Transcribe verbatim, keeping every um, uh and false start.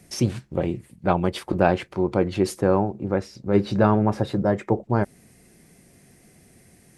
sim, vai dar uma dificuldade para a digestão e vai, vai te dar uma saciedade um pouco maior.